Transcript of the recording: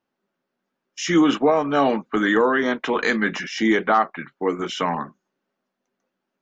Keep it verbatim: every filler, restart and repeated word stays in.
She was well known for the oriental image she adopted for the song.